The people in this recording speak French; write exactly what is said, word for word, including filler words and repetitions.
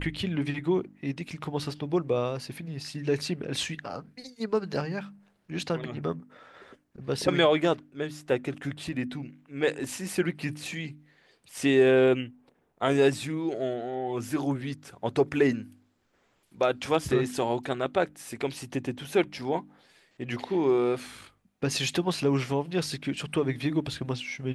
que kill le Viego, et dès qu'il commence à snowball, bah c'est fini. Si la team elle suit un minimum derrière, juste un Voilà. minimum, bah c'est Ouais, mais win. regarde, même si t'as quelques kills et tout, mais si celui qui te suit, c'est euh, un Yasuo en, en zéro huit, en top lane, bah tu vois, c'est, Ouais. ça aura aucun impact. C'est comme si t'étais tout seul, tu vois. Et du coup, euh, Bah c'est justement c'est là où je veux en venir, c'est que surtout avec Viego, parce que moi je suis